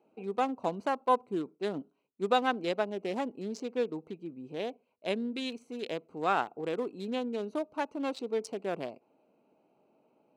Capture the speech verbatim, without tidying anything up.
유방검사법 교육 등 유방암 예방에 대한 인식을 높이기 위해 엠비씨에프와 올해로 이 년 연속 파트너십을 체결해